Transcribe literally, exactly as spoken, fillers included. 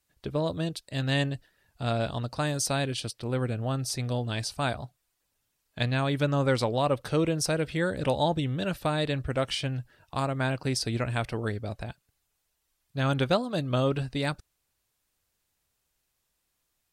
development, and then uh, on the client side, it's just delivered in one single nice file. And now, even though there's a lot of code inside of here, it'll all be minified in production automatically, so you don't have to worry about that. Now in development mode, the app